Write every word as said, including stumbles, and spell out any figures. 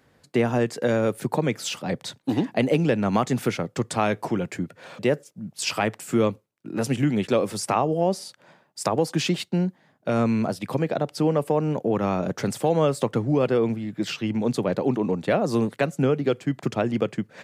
der halt äh, für Comics schreibt. Mhm. Ein Engländer, Martin Fisher, total cooler Typ. Der schreibt für, lass mich lügen, ich glaube für Star Wars, Star Wars Geschichten, ähm, also die Comic-Adaption davon oder Transformers, Doctor Who hat er irgendwie geschrieben und so weiter und und und, ja. Also ein ganz nerdiger Typ, total lieber Typ.